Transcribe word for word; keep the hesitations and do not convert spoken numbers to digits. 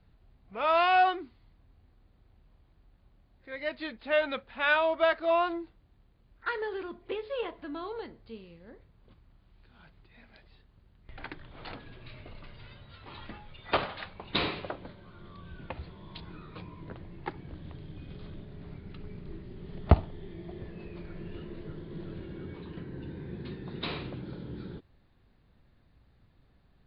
Mom? Can I get you to turn the power back on? I'm a little busy at the moment, dear. God damn it.